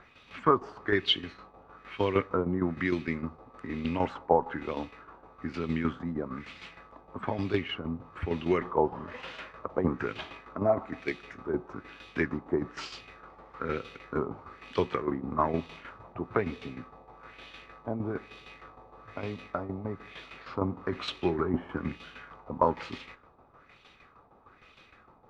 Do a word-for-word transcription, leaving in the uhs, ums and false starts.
first sketches for a new building in North Portugal is a museum, a foundation for the work of a painter, an architect that dedicates uh, uh, totally now to painting. And uh, I, I make some exploration about